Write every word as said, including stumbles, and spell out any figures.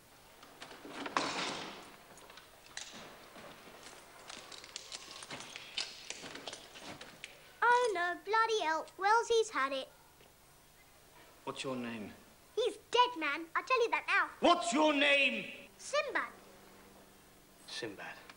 Oh, no, bloody hell. Wellsy's had it. What's your name? He's dead, man. I'll tell you that now. What's your name? Sinbad. Sinbad.